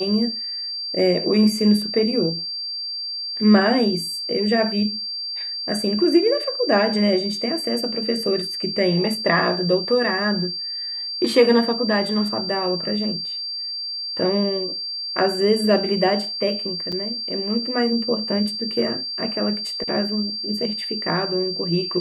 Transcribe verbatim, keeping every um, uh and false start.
é, o ensino superior. Mas eu já vi, assim, inclusive na faculdade, né? A gente tem acesso a professores que têm mestrado, doutorado, e chega na faculdade e não sabe dar aula pra gente. Então, às vezes, a habilidade técnica, né, é muito mais importante do que a- aquela que te traz um, um certificado, um currículo.